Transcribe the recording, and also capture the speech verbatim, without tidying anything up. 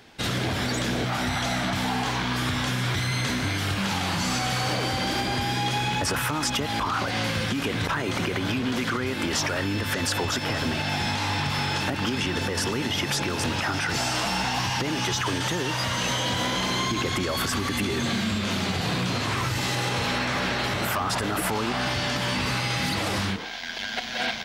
As a fast jet pilot, you get paid to get a uni degree at the Australian Defence Force Academy. That gives you the best leadership skills in the country. Then at just twenty-two, you get the office with the view. Fast enough for you?